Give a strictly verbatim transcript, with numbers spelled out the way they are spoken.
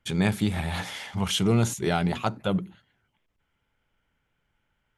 عشان هي فيها يعني برشلونة س- يعني حتى ب...